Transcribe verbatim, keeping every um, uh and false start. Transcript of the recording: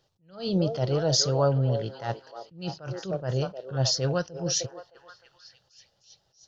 No imitaré la seua humilitat, ni pertorbaré la seua devoció.